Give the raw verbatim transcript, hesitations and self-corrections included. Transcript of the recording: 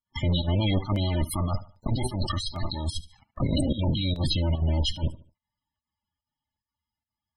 opinion. I know you're coming at it from a, a different perspective. I'm going to deal with you in a match, but